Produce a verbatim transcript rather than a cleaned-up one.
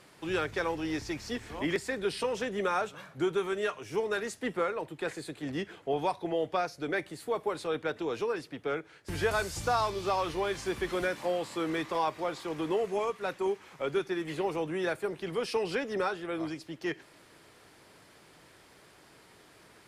Un calendrier sexy. Et il essaie de changer d'image, de devenir journaliste people. En tout cas, c'est ce qu'il dit. On va voir comment on passe de mec qui se fout à poil sur les plateaux à journaliste people. Jérém Star nous a rejoint. Il s'est fait connaître en se mettant à poil sur de nombreux plateaux de télévision. Aujourd'hui, il affirme qu'il veut changer d'image. Il va nous expliquer.